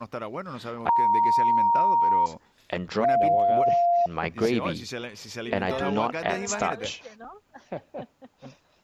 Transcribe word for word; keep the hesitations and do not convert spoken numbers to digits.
no estará bueno, no sabemos qué, de qué se ha alimentado, pero... And drop the aguacate in my gravy, si se, si se and I do not add starch.